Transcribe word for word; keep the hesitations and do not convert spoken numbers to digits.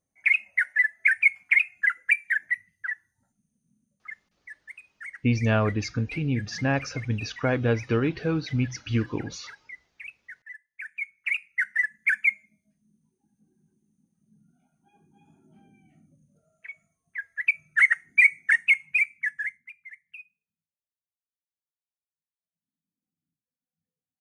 These now discontinued snacks have been described as Doritos meets Bugles.